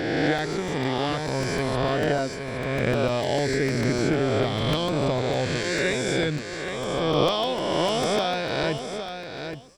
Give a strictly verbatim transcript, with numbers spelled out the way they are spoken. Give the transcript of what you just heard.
Jackson from the All Things podcast, and uh, all things considered uh, non-talk all things. And well,